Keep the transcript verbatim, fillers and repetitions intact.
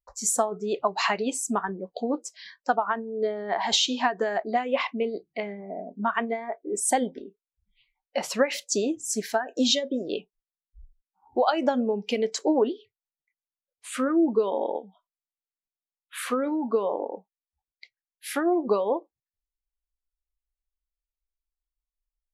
اقتصادي أو حريص مع النقود. طبعا هالشيء هذا لا يحمل معنى سلبي. thrifty صفة إيجابية. وأيضا ممكن تقول frugal frugal frugal